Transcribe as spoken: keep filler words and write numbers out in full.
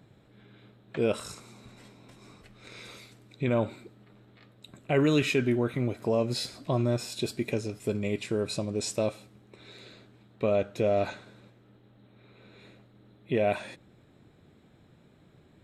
Ugh. You know, I really should be working with gloves on this just because of the nature of some of this stuff. But, uh, yeah.